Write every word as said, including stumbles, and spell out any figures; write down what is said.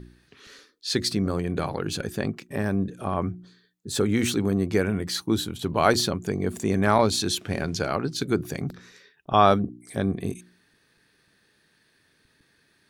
sixty million dollars, I think. And um, so usually when you get an exclusive to buy something, if the analysis pans out, it's a good thing. Um, and he,